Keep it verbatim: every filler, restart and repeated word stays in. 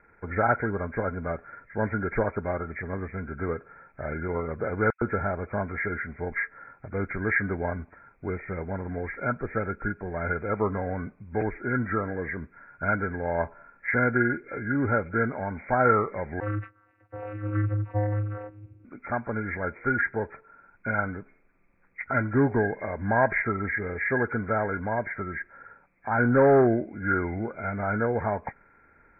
exactly what I'm talking about. It's one thing to talk about it, it's another thing to do it. Uh, you're ready to have a conversation, folks, about to listen to one with uh, one of the most empathetic people I have ever known, both in journalism and in law. Sandy, you have been on fire of late. Companies like Facebook and and Google, uh, mobsters, uh, Silicon Valley mobsters. I know you, and I know how